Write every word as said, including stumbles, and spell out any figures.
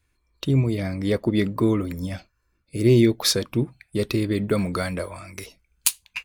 Ttiimu yange yakubye ggoolo nnya era eyookusatu yateebeddwa muganda wange.